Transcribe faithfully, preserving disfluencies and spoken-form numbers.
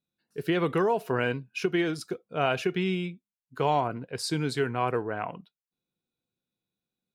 If you have a girlfriend, she'll be as uh, she'll be gone as soon as you're not around.